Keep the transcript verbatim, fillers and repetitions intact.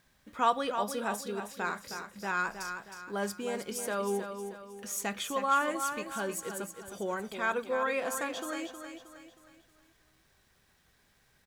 Probably, Probably also has to do with the fact that, that, that lesbian, lesbian is so, is so sexualized, sexualized because, because it's a it's porn, a porn category, category essentially. essentially.